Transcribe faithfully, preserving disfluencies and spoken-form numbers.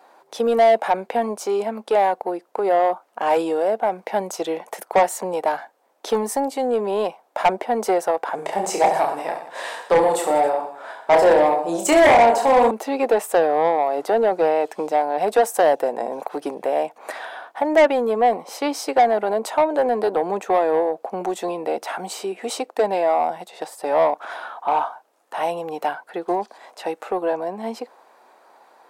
김이나의 반편지 함께하고 있고요. 아이유의 반편지를 듣고 왔습니다. 김승주님이 반편지에서 반편지가 나오네요. 너무 좋아요. 맞아요. 이제야 처음 틀게 됐어요. 예전역에 등장을 해줬어야 되는 곡인데, 한다비님은 실시간으로는 처음 듣는데 너무 좋아요. 공부 중인데 잠시 휴식되네요 해주셨어요. 아, 다행입니다. 그리고 저희 프로그램은 한 시간